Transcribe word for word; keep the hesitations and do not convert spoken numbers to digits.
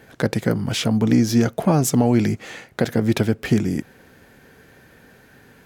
katika mashambulizi ya kwanza mawili katika vita vya pili.